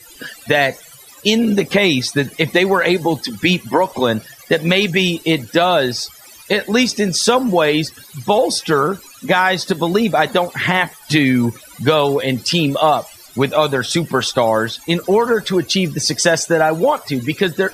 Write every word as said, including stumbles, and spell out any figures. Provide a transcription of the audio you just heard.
that in the case that if they were able to beat Brooklyn, that maybe it does, at least in some ways, bolster guys to believe I don't have to go and team up with other superstars in order to achieve the success that I want to, because there